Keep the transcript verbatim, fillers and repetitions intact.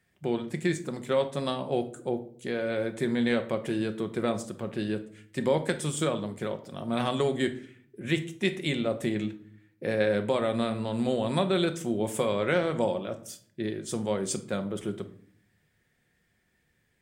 både till Kristdemokraterna och, och eh, till Miljöpartiet och till Vänsterpartiet tillbaka till Socialdemokraterna. Men han låg ju riktigt illa till eh, bara någon, någon månad eller två före valet i, som var i september, slutet